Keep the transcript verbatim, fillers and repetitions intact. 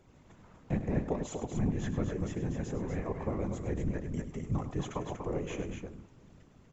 And what stops me is because it was an occurrence, it did not disrupt operation.